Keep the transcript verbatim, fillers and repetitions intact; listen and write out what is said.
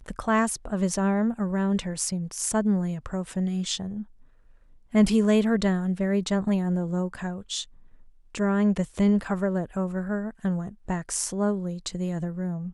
The clasp of his arm around her seemed suddenly a profanation, and he laid her down very gently on the low couch, drawing the thin coverlet over her, and went back slowly to the other room.